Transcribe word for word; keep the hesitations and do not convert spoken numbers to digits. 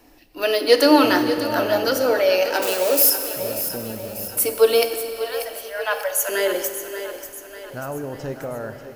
Bueno, yo tengo una, yo tengo hablando sobre amigos. Si puede, si puede decir una persona de la historia. Now we will take our